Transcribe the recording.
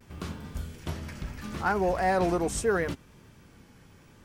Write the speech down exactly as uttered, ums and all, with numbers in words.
I will add a little cerium.